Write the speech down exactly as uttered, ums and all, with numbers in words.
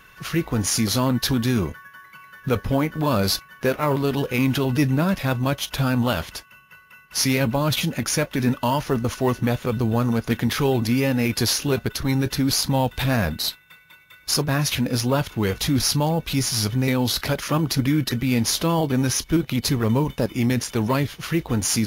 frequencies on to-do. The point was, that our little angel did not have much time left. Sebastian accepted and offered the fourth method, the one with the control D N A, to slip between the two small pads. Sebastian is left with two small pieces of nails cut from to-do to be installed in the Spooky two remote that emits the right frequencies